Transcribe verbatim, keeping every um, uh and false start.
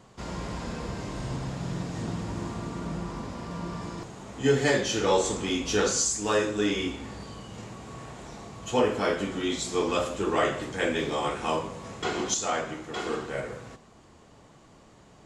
Your head should also be just slightly twenty-five degrees to the left or right, depending on how which side you prefer better.